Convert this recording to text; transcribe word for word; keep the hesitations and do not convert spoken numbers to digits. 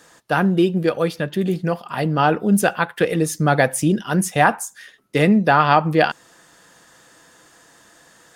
dann legen wir euch natürlich noch einmal unser aktuelles Magazin ans Herz, denn da haben wir